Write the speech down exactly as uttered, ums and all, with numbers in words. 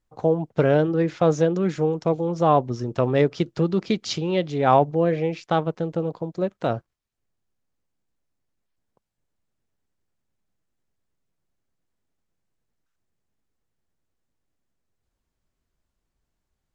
comprando e fazendo junto alguns álbuns. Então, meio que tudo que tinha de álbum a gente estava tentando completar.